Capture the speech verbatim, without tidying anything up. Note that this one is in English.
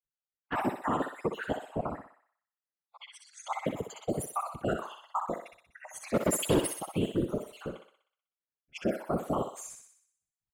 True or false?